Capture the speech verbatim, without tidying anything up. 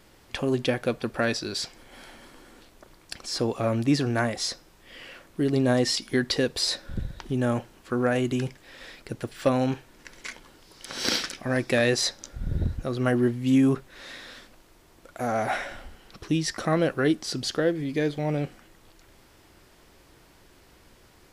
totally jack up the prices. So um, these are nice, really nice ear tips, you know, variety. Got the foam. Alright guys, that was my review. Uh, please comment, rate, subscribe if you guys want to